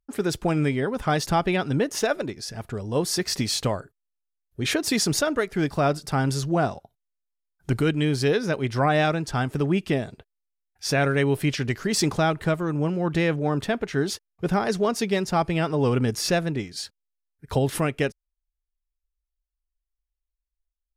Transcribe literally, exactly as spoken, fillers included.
for this point in the year, with highs topping out in the mid seventies after a low sixties start. We should see some sun break through the clouds at times as well. The good news is that we dry out in time for the weekend. Saturday will feature decreasing cloud cover and one more day of warm temperatures, with highs once again topping out in the low to mid seventies. The cold front gets